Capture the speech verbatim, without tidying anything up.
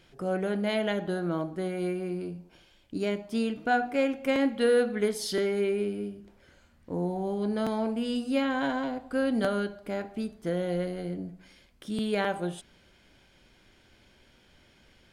Le colonel a demandé, y a-t-il pas quelqu'un de blessé? Oh non, il n'y a que notre capitaine qui a reçu